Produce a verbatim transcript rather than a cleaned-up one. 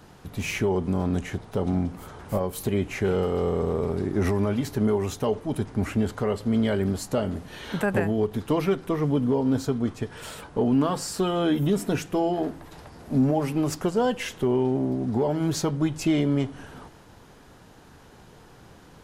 Еще одна, значит, там встреча с журналистами, я уже стал путать, потому что несколько раз меняли местами. Да-да. Вот, и тоже, это тоже будет главное событие. У нас единственное, что можно сказать, что главными событиями